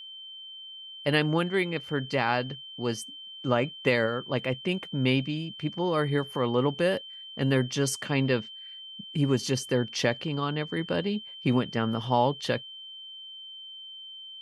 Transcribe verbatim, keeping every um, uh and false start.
And I'm wondering if her dad was, like, there. Like, I think maybe people are here for a little bit, and they're just kind of he was just there checking on everybody. He went down the hall, checked